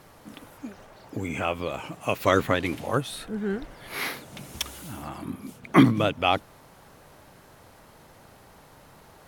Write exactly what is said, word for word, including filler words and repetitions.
we have a, a firefighting force. Mm-hmm. Um, but back